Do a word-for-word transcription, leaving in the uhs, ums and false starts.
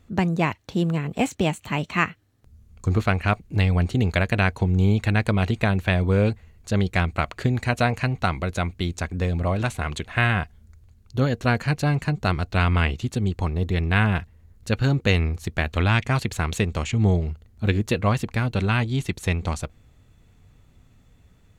บัญญัติทีมงาน เอส บี เอส ไทยค่ะคุณผู้ฟังครับในวันที่หนึ่งกรกฎาคมนี้คณะกรรมาการ Fair Work จะมีการปรับขึ้นค่าจ้างขั้นต่ำประจำปีจากเดิมร้อยละ สามจุดห้า โดยอัตราค่าจ้างขั้นต่ำอัตราใหม่ที่จะมีผลในเดือนหน้าจะเพิ่มเป็น สิบแปดดอลลาร์เก้าสิบสามเซนต์ต่อชั่วโมงหรือเจ็ดร้อยสิบเก้าดอลลาร์ยี่สิบเซนต์ต่อสัปดาห์